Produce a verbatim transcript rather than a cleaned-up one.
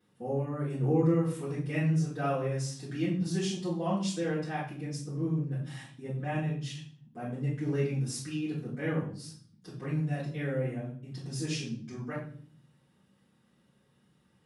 For in order for the Gens of Dalius to be in position to launch their attack against the moon, he had managed, by manipulating the speed of the barrels, to bring that area into position direct